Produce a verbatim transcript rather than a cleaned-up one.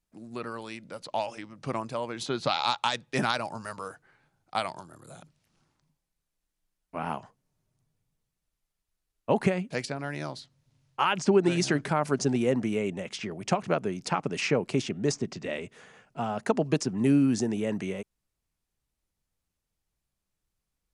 literally that's all he would put on television. So it's, I, I and I don't remember, I don't remember that. Wow. Okay. Takes down Ernie Els. Odds to win the Eastern Conference in the N B A next year. We talked about the top of the show in case you missed it today. Uh, a couple bits of news in the N B A.